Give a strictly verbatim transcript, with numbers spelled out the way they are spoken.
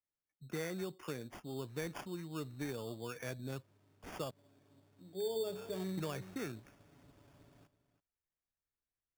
Daniel Prince will eventually reveal where Edna Sutherland. You know, I think